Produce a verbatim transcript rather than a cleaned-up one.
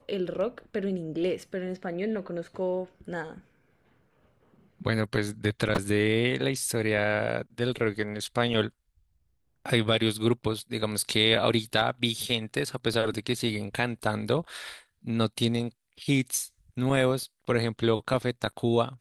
el rock, pero en inglés, pero en español no conozco nada. Bueno, pues detrás de la historia del rock en español hay varios grupos, digamos que ahorita vigentes, a pesar de que siguen cantando, no tienen hits nuevos. Por ejemplo, Café Tacuba